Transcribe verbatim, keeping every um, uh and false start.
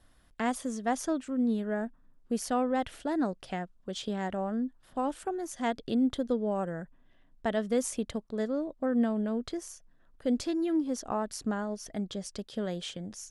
As his vessel drew nearer, we saw a red flannel cap, which he had on, fall from his head into the water, but of this he took little or no notice, continuing his odd smiles and gesticulations.